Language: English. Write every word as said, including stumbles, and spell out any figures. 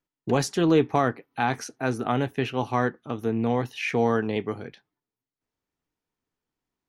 Westerleigh Park acts as the unofficial heart of the North Shore neighbourhood.